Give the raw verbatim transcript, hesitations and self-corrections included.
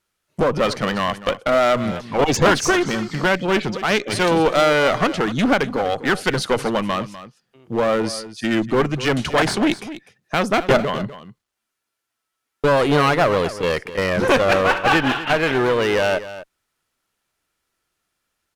Well, it does coming off, but um, always that's great, man. Congratulations. I so uh, Hunter, you had a goal. Your fitness goal for one month was to go to the gym twice a week. How's that been going? Well, you know, I got really sick, and so I didn't. I didn't really. Uh,